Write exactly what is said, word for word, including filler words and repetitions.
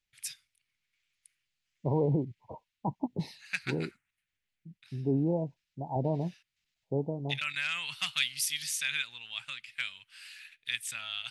Oh, wait, wait, the U S. No, I don't know. I don't You know. don't know? Oh, you, you just said it a little while ago. It's uh